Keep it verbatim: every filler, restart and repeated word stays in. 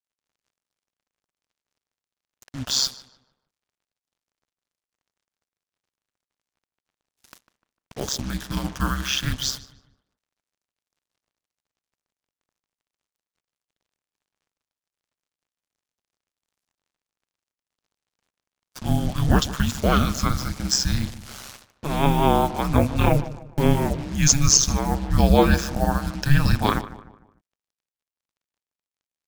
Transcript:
Oops. Also make low-power shapes. So it works pretty fine, as I can see. Uh, I don't know uh, using this in uh, real life or in daily life.